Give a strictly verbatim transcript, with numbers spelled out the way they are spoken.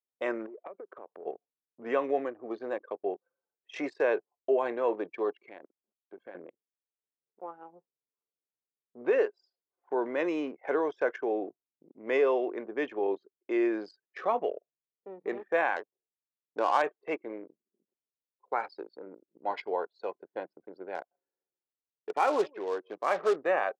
And the other couple, the young woman who was in that couple, she said, oh, I know that George can't defend me. Wow. This, for many heterosexual male individuals, is trouble. Mm-hmm. In fact, now I've taken classes in martial arts, self-defense, and things like that. If I was George, if I heard that,